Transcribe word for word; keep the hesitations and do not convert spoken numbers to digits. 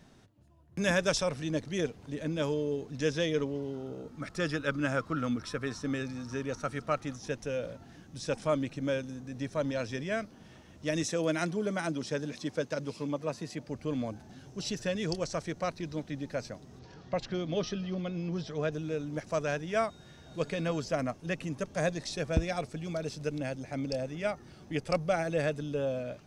هذا شرف لنا كبير، لانه الجزائر محتاجه لابنائها كلهم. الكشافيه الاسلاميه الجزائريه صافي بارتي دو سات دو سات فامي كيما دي فامي الجيريان، يعني سواء عنده ولا ما عندوش. هذا الاحتفال تاع الدخول المدرسي سي بور تو الموند. والشيء الثاني هو صافي بارتي دون ليديكاسيون، باسكو ماهوش اليوم نوزعوا هذه المحفظه هذه وكانه وزعنا، لكن تبقى هذا الكشاف هذا يعرف اليوم علاش درنا هذه الحمله هذه ويتربى على هذا